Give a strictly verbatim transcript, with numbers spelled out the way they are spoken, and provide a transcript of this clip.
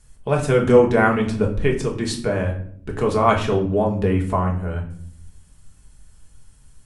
Let her go down into the pit of despair, because I shall one day find her.